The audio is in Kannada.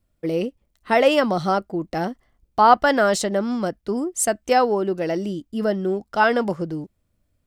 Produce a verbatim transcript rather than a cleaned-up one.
ಹಳೆಯ ಮಹಾಕೂಟ, ಪಾಪನಾಶನಂ ಮತ್ತು ಸತ್ಯಾವೋಲುಗಳಲ್ಲಿ ಇವನ್ನು ಕಾಣಬಹುದು.